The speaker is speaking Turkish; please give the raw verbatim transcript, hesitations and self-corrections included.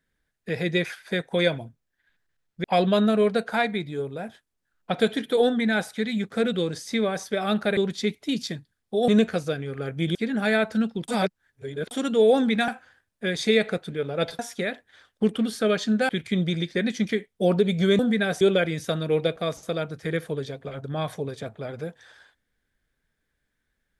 e, hedefe koyamam. Ve Almanlar orada kaybediyorlar. Atatürk de on bin askeri yukarı doğru Sivas ve Ankara'ya doğru çektiği için o on bini kazanıyorlar. Birliklerin hayatını kurtarıyor. Sonra da o on bine e, şeye katılıyorlar. Atatürk asker Kurtuluş Savaşı'nda Türk'ün birliklerini, çünkü orada bir güven on bin asker, insanlar orada kalsalardı telef olacaklardı, mahvolacaklardı.